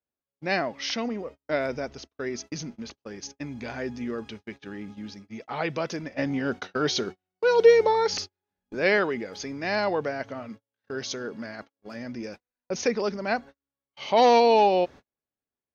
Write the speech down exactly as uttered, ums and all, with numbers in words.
Now, show me what, uh, that this praise isn't misplaced, and guide the orb to victory using the I button and your cursor. Will do, boss! There we go. See, now we're back on cursor map Landia. Let's take a look at the map. Oh!